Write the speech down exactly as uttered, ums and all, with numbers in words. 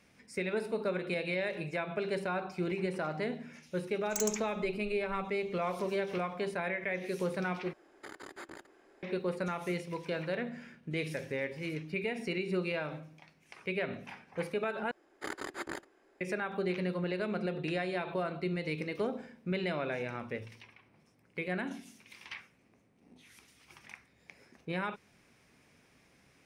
Syllabus को cover किया गया है एग्जाम्पल के साथ, थ्योरी के साथ है। उसके बाद दोस्तों आप देखेंगे यहाँ पे क्लॉक हो गया, क्लॉक के सारे टाइप के क्वेश्चन आपको के क्वेश्चन आप इस बुक के अंदर देख सकते हैं। ठीक है, सीरीज हो गया। ठीक है, उसके बाद क्वेश्चन आपको देखने को मिलेगा, मतलब डी आई आपको अंतिम में देखने को मिलने वाला है यहाँ पे। ठीक है ना, यहाँ